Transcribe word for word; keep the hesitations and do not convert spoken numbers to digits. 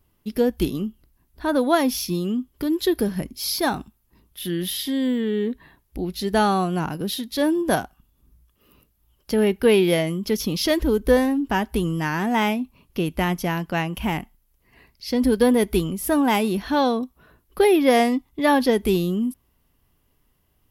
一个鼎，它的外形跟这个很像，只是不知道哪个是真的。这位贵人就请申屠敦把鼎拿来给大家观看。申屠敦的鼎送来以后，贵人绕着鼎